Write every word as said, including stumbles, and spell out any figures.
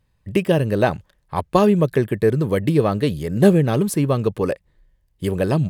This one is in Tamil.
வட்டிக்காரங்கலாம் அப்பாவி மக்கள்கிட்ட இருந்து வட்டிய வாங்க என்ன வேணாலும் செய்வாங்க போல, இவங்கெல்லாம்